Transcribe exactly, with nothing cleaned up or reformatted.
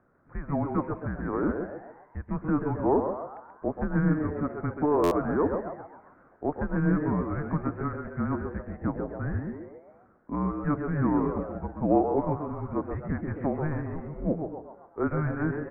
prison sur circuit viré, et tous ces endroits, ancien élève ne se prépare à lire, ancien élève de l'école nationale supérieure technique avancée, euh, qui a fait euh, son doctorat en géographie, qui a été changé en cours à l'E N S